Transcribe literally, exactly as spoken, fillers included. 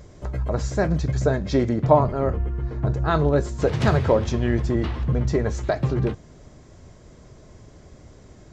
are a seventy percent J V partner, and analysts at Canaccord Genuity maintain a speculative